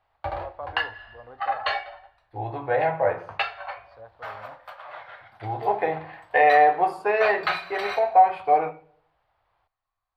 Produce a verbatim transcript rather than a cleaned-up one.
Fala, Fábio. Boa noite, cara. Tudo bem, rapaz? Certo aí, né? Tudo ok. É, você disse que ia me contar uma história